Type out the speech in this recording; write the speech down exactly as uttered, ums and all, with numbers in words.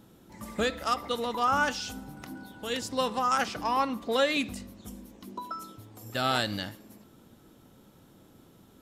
Pick up the lavash. Place lavash on plate. Done.